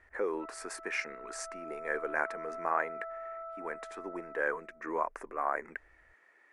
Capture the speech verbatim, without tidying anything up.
Cold suspicion was stealing over Latimer's mind. He went to the window and drew up the blind.